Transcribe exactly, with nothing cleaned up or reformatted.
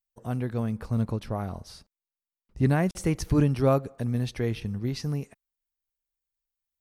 undergoing clinical trials. The United States Food and Drug Administration recently